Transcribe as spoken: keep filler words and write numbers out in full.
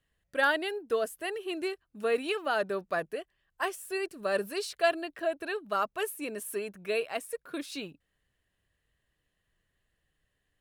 پرانین دوستن ہٕنٛد ؤری وادو پتہٕ اسہ سۭتۍ ورزش کرنہٕ خٲطرٕ واپس ینہٕ سۭتۍ گٔیہ اسہ خوشی۔